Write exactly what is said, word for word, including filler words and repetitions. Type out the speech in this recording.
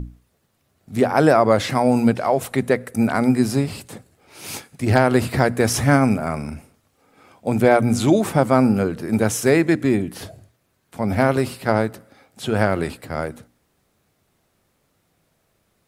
Wir alle aber schauen mit aufgedecktem Angesicht die Herrlichkeit des Herrn an und werden so verwandelt in dasselbe Bild von Herrlichkeit zu Herrlichkeit.